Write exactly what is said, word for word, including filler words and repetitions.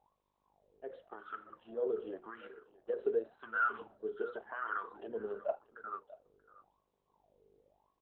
Experts in geology agree yesterday's tsunami was just a part of an imminent aftermath.